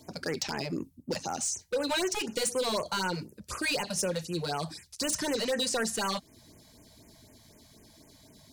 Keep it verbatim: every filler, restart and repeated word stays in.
have a great time with us. But we wanted to take this little um, pre-episode, if you will, to just kind of introduce ourselves.